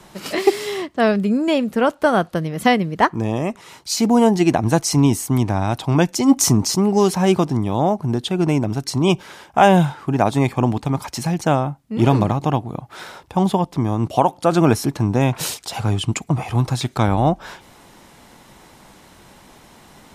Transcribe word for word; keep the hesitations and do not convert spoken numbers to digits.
자, 그럼 닉네임 들었다 놨다님의 사연입니다. 네. 십오 년 지기 남사친이 있습니다. 정말 찐친 친구 사이거든요. 근데 최근에 이 남사친이 아휴 우리 나중에 결혼 못하면 같이 살자 이런 음. 말을 하더라고요. 평소 같으면 버럭 짜증을 냈을 텐데 제가 요즘 조금 외로운 탓일까요?